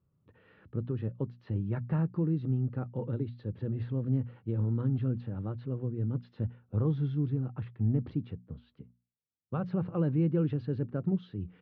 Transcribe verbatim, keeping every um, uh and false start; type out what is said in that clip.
Protože otce jakákoliv zmínka o Elišce Přemyslovně, jeho manželce a Václavově matce rozzuřila až k nepříčetnosti. Václav ale věděl, že se zeptat musí,